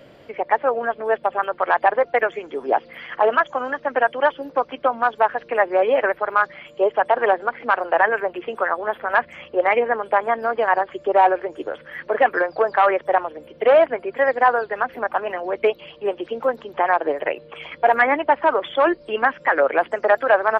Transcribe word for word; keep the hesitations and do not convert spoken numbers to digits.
y si acaso algunas nubes pasando por la tarde, pero sin lluvias. Además, con unas temperaturas un poquito más bajas que las de ayer, de forma que esta tarde las máximas rondarán los veinticinco en algunas zonas y en áreas de montaña no llegarán siquiera a los veintidós. Por ejemplo, en Cuenca hoy esperamos veintitrés, veintitrés grados de máxima también en Huete y veinticinco en Quintanar del Rey. Para mañana y pasado, sol y más calor. Las temperaturas van a